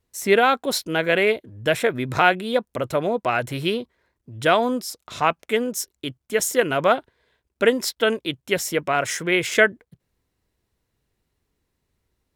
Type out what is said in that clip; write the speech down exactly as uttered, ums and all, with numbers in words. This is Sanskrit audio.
सिराकुस्नगरे दश विभागीयप्रथमोपाधिः, जौन्स् हाप्किन्स् इत्यस्य नव, प्रिन्स्टन् इत्यस्य पार्श्वे षड्,